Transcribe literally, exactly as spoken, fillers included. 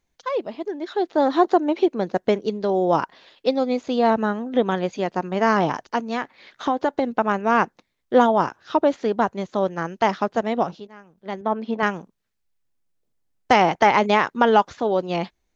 ใช่ประเทศหนึ่งที่เคยเจอถ้าจำไม่ผิดเหมือนจะเป็นอินโดอ่ะอินโดนีเซียมั้งหรือมาเลเซียจำไม่ได้อ่ะอันเนี้ยเขาจะเป็นประมาณว่าเราอ่ะเข้าไปซื้อบัตรในโซนนั้นแต่เขาจะไม่บอกที่นั่งแรนดอมที่นั่งแต่แต่อันเนี้ยมันล็อกโซนไง